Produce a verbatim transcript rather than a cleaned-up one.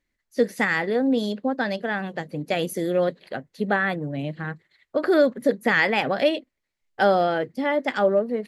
ศึกษาเรื่องนี้เพราะตอนนี้กำลังตัดสินใจซื้อรถกับที่บ้านอยู่ไงคะก็คือศึกษาแหละว่าเอ๊ะเอ่อถ้าจะเอารถไฟ